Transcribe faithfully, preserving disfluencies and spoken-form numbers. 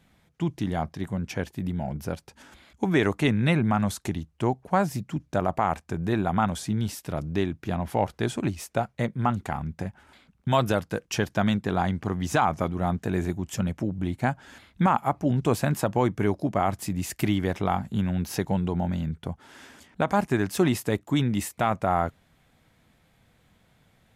tutti gli altri concerti di Mozart, ovvero che nel manoscritto quasi tutta la parte della mano sinistra del pianoforte solista è mancante. Mozart certamente l'ha improvvisata durante l'esecuzione pubblica, ma appunto senza poi preoccuparsi di scriverla in un secondo momento. La parte del solista è quindi stata